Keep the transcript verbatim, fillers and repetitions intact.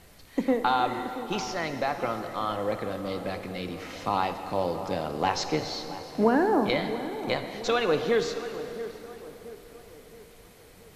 um, he sang background on a record I made back in eighty-five called uh, Last Kiss. Wow. Yeah, wow. yeah. So anyway, here's